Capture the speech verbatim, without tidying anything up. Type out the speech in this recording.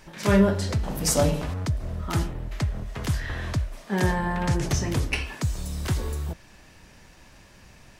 Toilet, obviously. Hi. Um, sink.